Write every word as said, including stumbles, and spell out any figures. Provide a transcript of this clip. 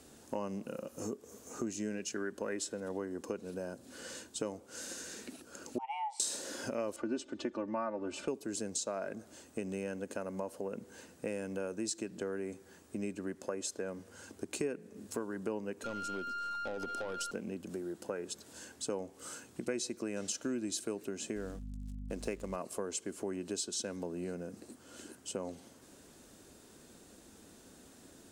on uh, wh whose unit you're replacing or where you're putting it at. So Uh, for this particular model, there's filters inside in the end to kind of muffle it, and uh, these get dirty. You need to replace them. The kit for rebuilding it comes with all the parts that need to be replaced. So you basically unscrew these filters here and take them out first before you disassemble the unit. So